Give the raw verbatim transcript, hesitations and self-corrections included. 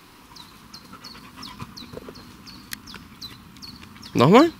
Nochmal?